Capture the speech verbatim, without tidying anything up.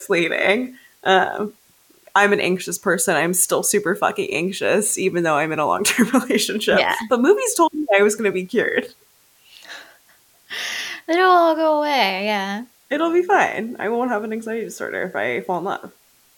fleeting. Um, I'm an anxious person. I'm still super fucking anxious, even though I'm in a long-term relationship. Yeah. But movies told me I was going to be cured. It'll all go away, yeah. It'll be fine. I won't have an anxiety disorder if I fall in love.